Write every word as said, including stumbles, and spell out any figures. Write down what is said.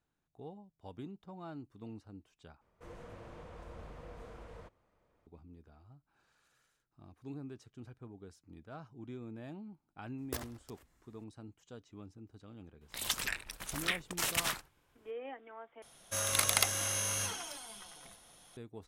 법인 통한 부동산 투자라고 합니다. 아, 부동산 대책 좀 살펴보겠습니다. 우리은행 안명숙 부동산 투자 지원센터장을 연결하겠습니다. 안녕하십니까? 네, 안녕하세요. 되고